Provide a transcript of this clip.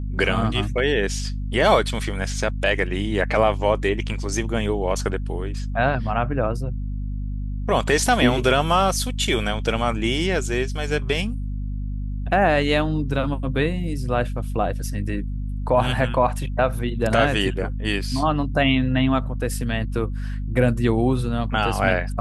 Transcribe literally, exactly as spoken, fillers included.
grande Aham. foi esse. E é ótimo o filme, né? Você se apega ali, aquela avó dele, que inclusive ganhou o Oscar depois. É, maravilhosa. Pronto, esse também é um E drama sutil, né? Um drama ali, às vezes, mas é bem. é, e é um drama bem slice of life, assim, de cor- Uhum, recortes da vida, da né? vida. Tipo, Isso. não, não tem nenhum acontecimento grandioso, nenhum Não, acontecimento é.